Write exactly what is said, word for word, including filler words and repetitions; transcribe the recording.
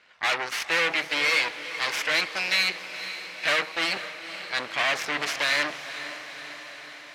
I will still give thee aid. I'll strengthen thee, help thee, and cause thee to stand.